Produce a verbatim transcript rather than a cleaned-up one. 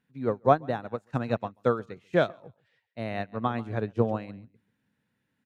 give you a rundown of what's coming up on Thursday's show and remind you how to join